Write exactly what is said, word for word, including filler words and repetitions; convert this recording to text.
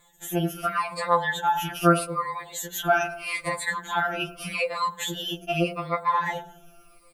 Save five dollars off your first order when you subscribe. That's Campari, K O P A R I.